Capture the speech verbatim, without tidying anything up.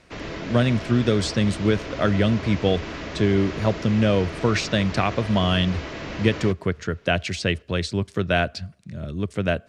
running through those things with our young people to help them know first thing, top of mind, get to a Kwik Trip. That's your safe place. Look for that. Uh, look for that